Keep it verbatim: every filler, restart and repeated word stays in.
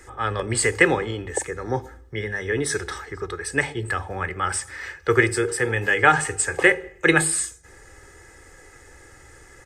あの、見せてもいいんですけども、見えないようにするということですね。インターホンあります。独立洗面台が設置されております。